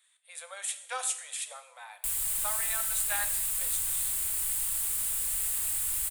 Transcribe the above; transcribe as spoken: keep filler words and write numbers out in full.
He's a most industrious young man, thoroughly understands his business.